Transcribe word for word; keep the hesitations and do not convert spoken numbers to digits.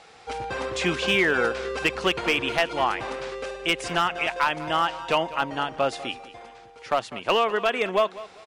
to hear the clickbaity headline. It's not, I'm not, don't, I'm not BuzzFeed. Trust me. Hello, everybody, and welcome.